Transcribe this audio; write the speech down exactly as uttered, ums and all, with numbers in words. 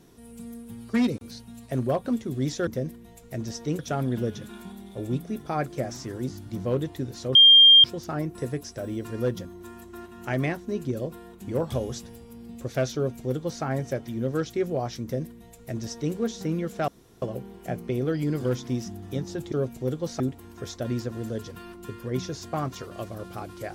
Greetings, and welcome to Research and Distinguished on Religion, a weekly podcast series devoted to the social scientific study of religion. I'm Anthony Gill, your host, Professor of Political Science at the University of Washington and Distinguished Senior Fellow at Baylor University's Institute of Political Science for Studies of Religion, the gracious sponsor of our podcast.